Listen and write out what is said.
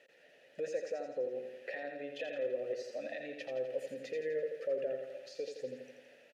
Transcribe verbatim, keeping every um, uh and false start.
This example can be generalized on any type of material, product, system,